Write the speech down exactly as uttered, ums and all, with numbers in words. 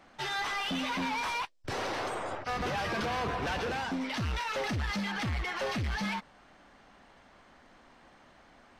नाचो ना।